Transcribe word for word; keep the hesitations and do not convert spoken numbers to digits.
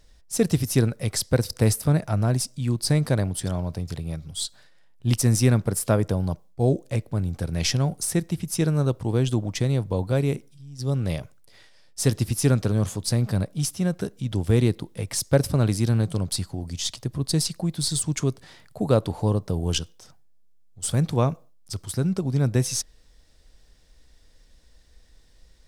Сертифициран експерт в тестване, анализ и оценка на емоционалната интелигентност. Лицензиран представител на Paul Ekman International, сертифицирана да провежда обучение в България и извън нея. Сертифициран треньор в оценка на истината и доверието, експерт в анализирането на психологическите процеси, които се случват, когато хората лъжат. Освен това, за последната година Деси